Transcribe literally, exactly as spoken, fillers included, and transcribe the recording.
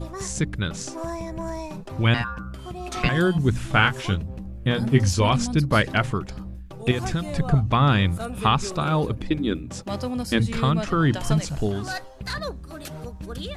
sickness. When tired with faction and exhausted by effort, they attempt to combine hostile opinions and contrary principles